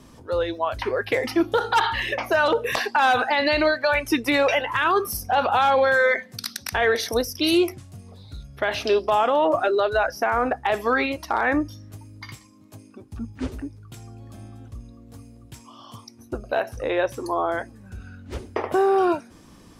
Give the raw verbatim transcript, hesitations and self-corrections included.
really want to or care to. So, um, and then we're going to do an ounce of our Irish whiskey, fresh new bottle. I love that sound every time. It's the best A S M R.